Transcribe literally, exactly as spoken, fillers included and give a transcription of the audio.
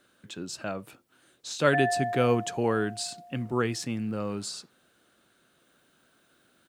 churches have started to go towards embracing those